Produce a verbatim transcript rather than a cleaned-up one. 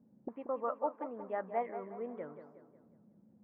People were opening their bedroom windows.